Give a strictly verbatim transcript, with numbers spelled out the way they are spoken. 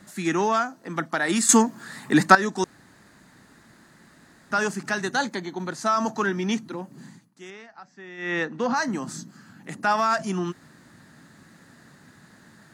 Figueroa en Valparaíso, el estadio, el estadio fiscal de Talca, que conversábamos con el ministro, que hace dos años estaba inundado.